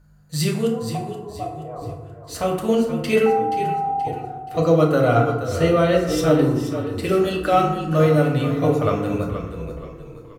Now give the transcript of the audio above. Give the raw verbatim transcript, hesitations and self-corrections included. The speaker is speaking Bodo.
जिगुत सावथुन थिर भगवतारा सैवायत सालु थिरुनीलकांत नयनारनि फाव खालामदोंमोन।